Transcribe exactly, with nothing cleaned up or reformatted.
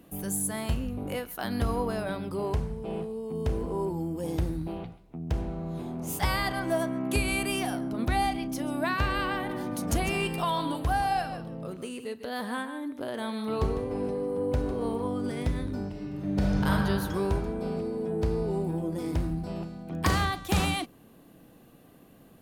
It's the same if I know where I'm going. Saddle up, giddy up, I'm ready to ride, to take on the world or leave it behind. But I'm rolling, I'm just rolling.